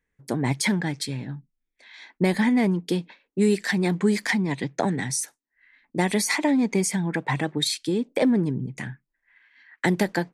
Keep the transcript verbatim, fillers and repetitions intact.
또 마찬가지예요. 내가 하나님께 유익하냐 무익하냐를 떠나서 나를 사랑의 대상으로 바라보시기 때문입니다. 안타깝게